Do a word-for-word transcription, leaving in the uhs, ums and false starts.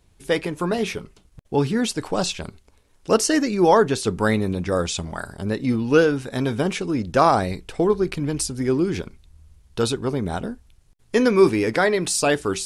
fake information. Well, here's the question. Let's say that you are just a brain in a jar somewhere, and that you live and eventually die totally convinced of the illusion. Does it really matter? In the movie, a guy named Cypher